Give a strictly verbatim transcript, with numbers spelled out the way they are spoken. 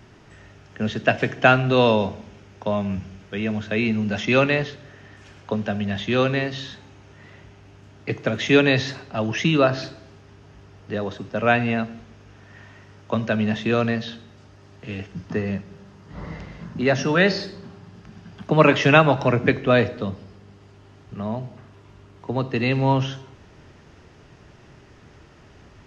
que nos está afectando con, veíamos ahí, inundaciones, contaminaciones, extracciones abusivas de agua subterránea, contaminaciones, este, y a su vez, ¿cómo reaccionamos con respecto a esto? ¿No? ¿Cómo tenemos